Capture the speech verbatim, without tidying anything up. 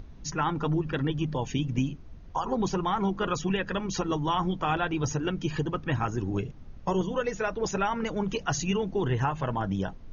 इस्लाम कबूल करने की तौफीक दी और वो मुसलमान होकर रसूल अकरम सल्लल्लाहु ताला अलैहि वसल्लम की खिदमत में हाजिर हुए और हुजूर अलैहिस्सलातु वस्सलाम ने उनके असीरों को रिहा फरमा दिया।